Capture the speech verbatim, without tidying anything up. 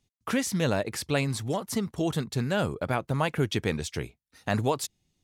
Chris Miller explains what's important to know about the microchip industry and what's